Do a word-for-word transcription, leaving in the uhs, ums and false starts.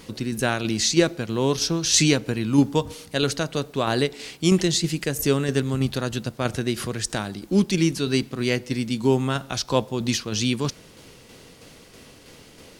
utilizzarli sia per l'orso sia per il lupo e allo stato attuale intensificazione del monitoraggio da parte dei forestali, utilizzo dei proiettili di gomma a scopo dissuasivo.